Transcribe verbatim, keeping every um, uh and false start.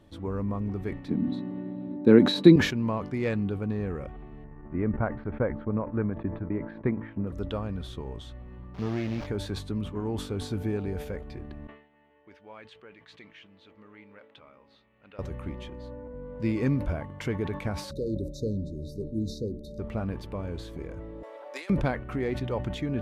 were among the victims. Their extinction marked the end of an era. The impact's effects were not limited to the extinction of the dinosaurs. Marine ecosystems were also severely affected, with widespread extinctions of marine reptiles and other creatures. The impact triggered a cascade of changes that reshaped the planet's biosphere. The impact created opportunities